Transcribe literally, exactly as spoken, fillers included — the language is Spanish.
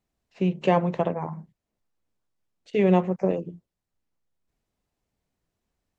Sí, queda muy cargado. Sí, una foto de ella.